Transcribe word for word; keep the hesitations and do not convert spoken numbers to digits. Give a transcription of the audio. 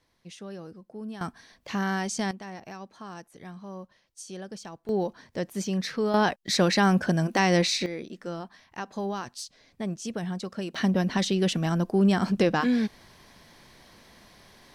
你说有一个姑娘，她现在戴着 AirPods，然后骑了个小步的自行车，手上可能戴的是一个 Apple Watch， 那你基本上就可以判断她是一个什么样的姑娘，对吧？嗯